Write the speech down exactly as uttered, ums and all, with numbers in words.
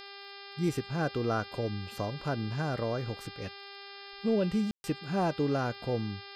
ยี่สิบห้าตุลาคมสองพันห้าร้อยหกสิบเอ็ดเมื่อวันที่ยี่สิบห้าตุลาคม